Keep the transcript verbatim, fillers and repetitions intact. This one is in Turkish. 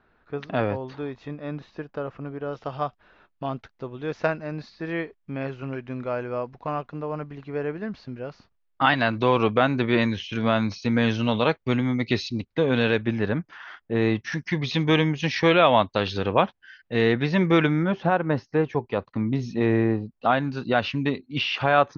Kız Evet. olduğu için endüstri tarafını biraz daha mantıklı buluyor. Sen endüstri mezunuydun galiba. Bu konu hakkında bana bilgi verebilir misin biraz? Aynen doğru. Ben de bir endüstri mühendisliği mezunu olarak bölümümü kesinlikle önerebilirim. Ee, çünkü bizim bölümümüzün şöyle avantajları var. Ee, bizim bölümümüz her mesleğe çok yatkın. Biz e, aynı ya şimdi iş hayatında